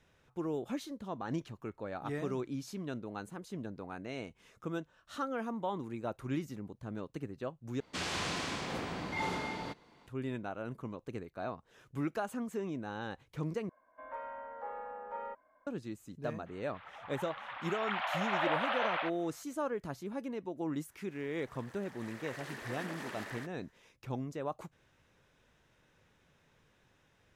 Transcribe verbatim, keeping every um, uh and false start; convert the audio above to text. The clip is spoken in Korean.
앞으로 훨씬 더 많이 겪을 거예요. 예. 앞으로 이십 년 동안, 삼십 년 동안에. 그러면 항을 한번 우리가 돌리지를 못하면 어떻게 되죠? 무역 돌리는 나라는 그러면 어떻게 될까요? 물가 상승이나 경쟁 떨어질 수 있단 네. 말이에요. 그래서 이런 기후위기를 해결하고 시설을 다시 확인해보고 리스크를 검토해보는 게 사실 대한민국한테는 경제와 국